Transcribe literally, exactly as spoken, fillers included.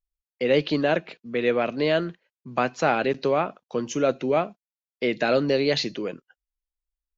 Eraikin hark bere barnean batza-aretoa, kontsulatua eta alondegia zituen.